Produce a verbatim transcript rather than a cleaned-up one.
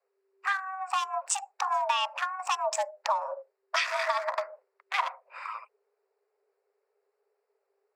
평생 치통 대 평생 두통.